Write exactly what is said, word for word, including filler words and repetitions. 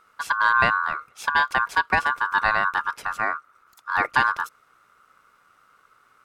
십일 십일 점 칠 퍼센트 늘어난 다는 추세, 역전이 됐습니다.